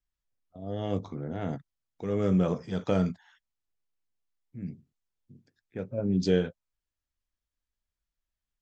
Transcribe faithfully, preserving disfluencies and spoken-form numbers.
아, 그래. 그러면 막 약간, 음, 약간 이제,